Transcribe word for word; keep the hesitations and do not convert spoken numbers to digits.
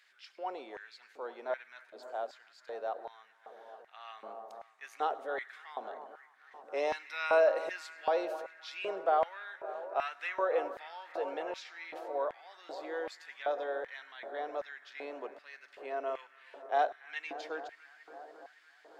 twenty years, and for a United Methodist pastor to stay that long um, is not very common. And uh, his wife, Jean Bauer, uh, they were involved in ministry for all those years together, and my grandmother, Jean, would play the piano at many churches.